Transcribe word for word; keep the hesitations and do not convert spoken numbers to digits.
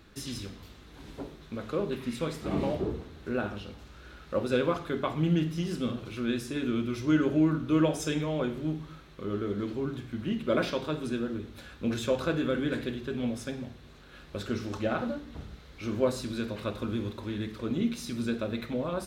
décision. D'accord ? Définition extrêmement large. Alors vous allez voir que par mimétisme, je vais essayer de, de jouer le rôle de l'enseignant et vous, euh, le, le rôle du public. Ben là, je suis en train de vous évaluer. Donc je suis en train d'évaluer la qualité de mon enseignement. Parce que je vous regarde, je vois si vous êtes en train de relever votre courrier électronique, si vous êtes avec moi,